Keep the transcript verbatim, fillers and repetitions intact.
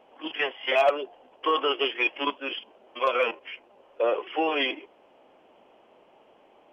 potenciar todas as virtudes de Barrancos. Uh, foi